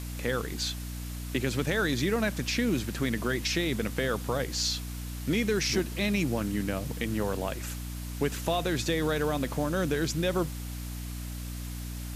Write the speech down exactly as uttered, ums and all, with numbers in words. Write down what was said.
Harry's. Because with Harry's, you don't have to choose between a great shave and a fair price. Neither should anyone you know in your life. With Father's Day right around the corner, there's never